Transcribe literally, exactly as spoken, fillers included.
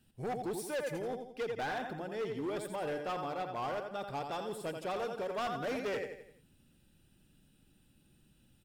હું ગુસ્સે છું કે બેંક મને યુએસમાં રહેતા મારા બાળકના ખાતાનું સંચાલન કરવા નહીં દે.